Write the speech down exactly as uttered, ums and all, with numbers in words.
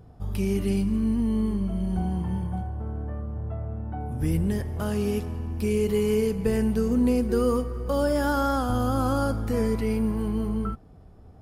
වෙන අයෙක් කෙරේ බැඳුනේ දෝ ඔයාතරින්